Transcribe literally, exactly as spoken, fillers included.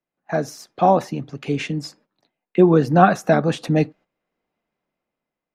has policy implications. It was not established to make